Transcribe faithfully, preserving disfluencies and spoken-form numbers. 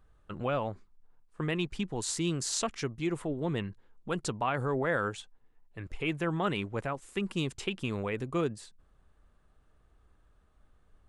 well, for many people seeing such a beautiful woman went to buy her wares and paid their money without thinking of taking away the goods.